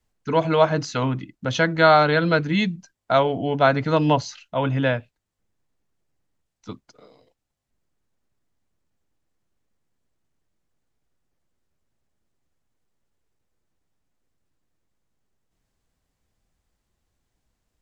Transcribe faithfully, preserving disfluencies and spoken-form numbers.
تروح لواحد سعودي بشجع ريال مدريد، او وبعد كده النصر او الهلال. ت-